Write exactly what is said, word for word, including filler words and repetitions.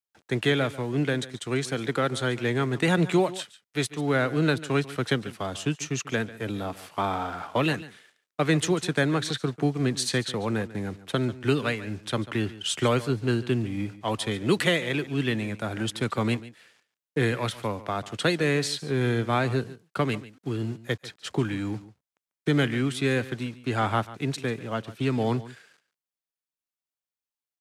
den gælder for udenlandske turister, eller det gør den så ikke længere, men det har den gjort, hvis du er udenlandsk turist, for eksempel fra Sydtyskland eller fra Holland. Og ved en tur til Danmark, så skal du booke mindst seks overnatninger. Sådan lød reglen, som blev sløjfet med den nye aftale. Nu kan alle udlændinge, der har lyst til at komme ind, øh, også for bare to-tre dages øh, varighed, komme ind uden at skulle lyve. Det med at lyve, siger jeg, fordi vi har haft indslag i Radio fire morgen,